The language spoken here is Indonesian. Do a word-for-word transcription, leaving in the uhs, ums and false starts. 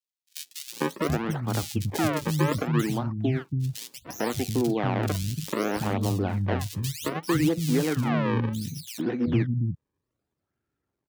Anak itu di rumahku. Saya sih keluar ke halaman belakang. Aku lihat dia lagi lagi duduk